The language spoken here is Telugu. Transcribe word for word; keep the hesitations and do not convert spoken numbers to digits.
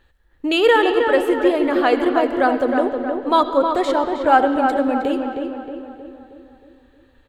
నేరాలకు ప్రసిద్ధి అయిన హైదరాబాద్ ప్రాంతంలో మా కొత్త షాపు ప్రారంభించడం అంటే